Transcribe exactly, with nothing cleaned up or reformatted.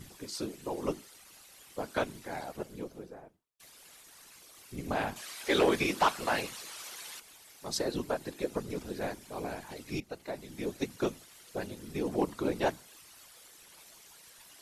cái sự nỗ lực và cần cả rất nhiều thời gian. Nhưng mà cái lối ghi tắt này nó sẽ giúp bạn tiết kiệm rất nhiều thời gian. Đó là hãy ghi tất cả những điều tích cực và những điều buồn cười nhất.